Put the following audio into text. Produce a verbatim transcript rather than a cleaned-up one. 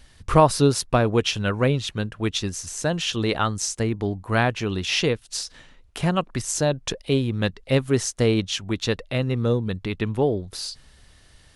process by which an arrangement which is essentially unstable gradually shifts cannot be said to aim at every stage which at any moment it involves.